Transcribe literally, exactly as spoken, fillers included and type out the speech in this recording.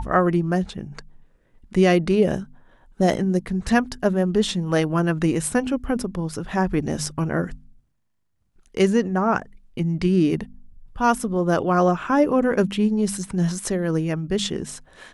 already mentioned, the idea that in the contempt of ambition lay one of the essential principles of happiness on earth. Is it not, indeed, possible that while a high order of genius is necessarily ambitious,